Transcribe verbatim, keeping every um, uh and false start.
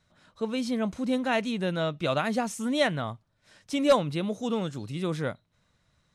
和微信上铺天盖地的呢表达一下思念呢？今天我们节目互动的主题就是